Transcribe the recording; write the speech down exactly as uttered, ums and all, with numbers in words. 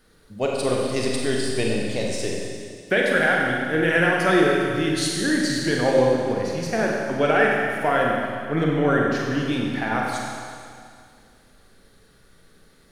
what sort of his experience has been in Kansas City. Thanks for having me. And, and I'll tell you, the experience has been all over the place. He's had what I find one of the more intriguing paths